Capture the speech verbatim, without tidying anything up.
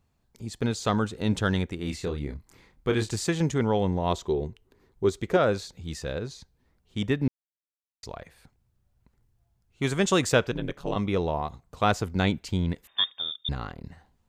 He spent his summers interning at the A C L U. But his decision to enroll in law school was because, he says, he didn't know his life. He was eventually accepted into Columbia Law, class of nineteen ninety-nine.